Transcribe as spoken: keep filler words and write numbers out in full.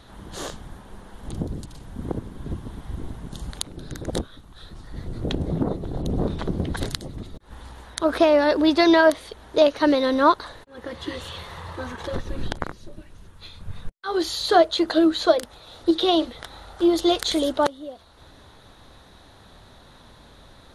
Okay, right, we don't know if they're coming or not. Oh my god, jeez. That was a close one. That was such a close one. He came. He was literally by here.